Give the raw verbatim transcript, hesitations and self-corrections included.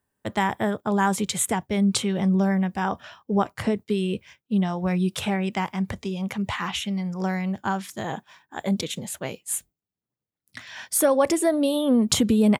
but that uh, allows you to step into and learn about what could be, you know, where you carry that empathy and compassion and learn of the uh, Indigenous ways. So what does it mean to be an